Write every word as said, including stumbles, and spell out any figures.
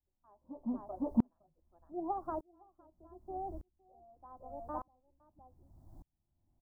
یه ها هست در واقع قبل از این